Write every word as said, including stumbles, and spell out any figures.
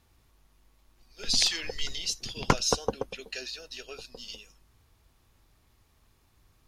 Monsieur le ministre aura sans doute l'occasion d'y revenir.